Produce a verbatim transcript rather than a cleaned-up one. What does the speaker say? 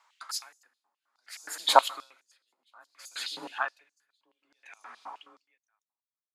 Zeit als Wissenschaftler Verschiedenheit studiert haben.